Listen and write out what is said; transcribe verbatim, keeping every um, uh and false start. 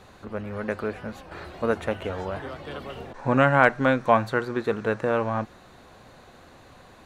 बनी हुआ, डेकोरेशन बहुत अच्छा किया हुआ है। हुनर हाट में कॉन्सर्ट्स भी चल रहे थे और वहाँ